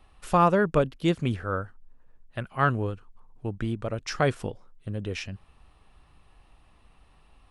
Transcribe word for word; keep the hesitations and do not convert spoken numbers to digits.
Father, but give me her, and Arnwood will be but a trifle in addition.